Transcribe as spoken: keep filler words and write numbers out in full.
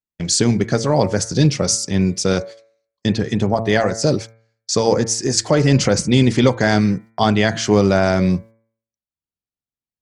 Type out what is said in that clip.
soon, because they're all vested interests into into into what they are itself. So it's it's quite interesting. Even if you look um on the actual um